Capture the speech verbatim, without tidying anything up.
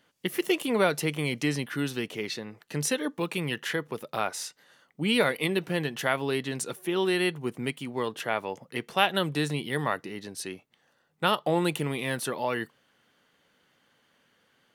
If you're thinking about taking a Disney cruise vacation, consider booking your trip with us. We are independent travel agents affiliated with Mickey World Travel, a platinum Disney earmarked agency. Not only can we answer all your